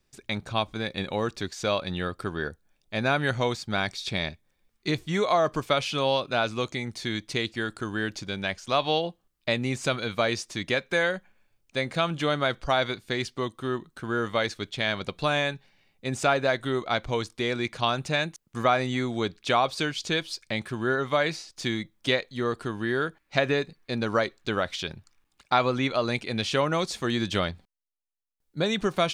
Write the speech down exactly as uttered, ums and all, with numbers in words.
and confident in order to excel in your career. And I'm your host, Max Chan. If you are a professional that is looking to take your career to the next level and need some advice to get there, then come join my private Facebook group, Career Advice with Chan with a Plan. Inside that group, I post daily content providing you with job search tips and career advice to get your career headed in the right direction. I will leave a link in the show notes for you to join. Many professionals